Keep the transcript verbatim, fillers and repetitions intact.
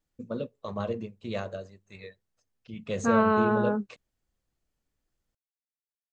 मतलब हमारे दिन की याद आ जाती है कि कैसे हम भी हाँ। मतलब